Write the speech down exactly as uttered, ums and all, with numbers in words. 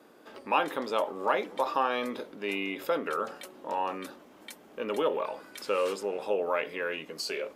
Mine comes out right behind the fender on in the wheel well. So there's a little hole right here, you can see it.